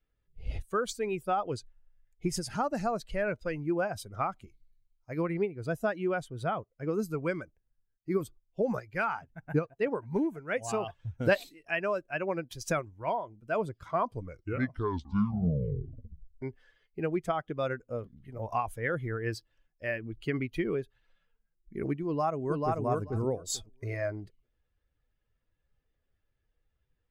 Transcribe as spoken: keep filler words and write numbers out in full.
First thing he thought was, he says, how the hell is Canada playing U S in hockey? I go, what do you mean? He goes, I thought U S was out. I go, this is the women. He goes, oh my God. You know, they were moving, right? Wow. So that I know I don't want it to sound wrong, but that was a compliment. Yeah. Because and, you know, we talked about it, uh, you know, off air here is, and with Kimby too, is, you know, we do a lot of work, a lot of work with girls, and